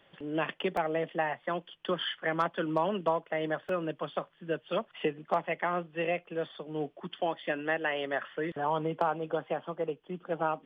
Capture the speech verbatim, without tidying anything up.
marqué par l'inflation qui touche vraiment tout le monde. Donc, la M R C, on n'est pas sorti de ça. C'est une conséquence directe là, sur nos coûts de fonctionnement de la M R C. Là, on est en négociation collective présentement